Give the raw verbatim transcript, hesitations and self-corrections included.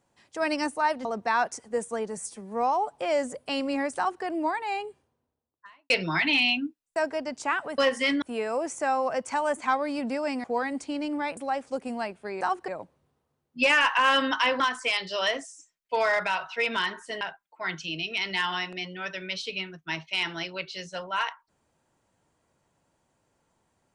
Joining us live about this latest role is Amy herself. Good morning. Hi, good morning. So good to chat with Was in you. So uh, tell us, how are you doing? Quarantining, right? What's life looking like for you? Yeah, um, I was in Los Angeles for about three months and quarantining, and now I'm in northern Michigan with my family, which is a lot